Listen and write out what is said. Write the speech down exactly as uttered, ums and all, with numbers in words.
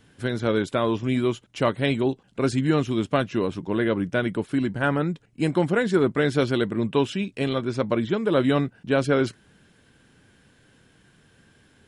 Defensa de Estados Unidos, Chuck Hagel, recibió en su despacho a su colega británico Philip Hammond y en conferencia de prensa se le preguntó si en la desaparición del avión ya se ha des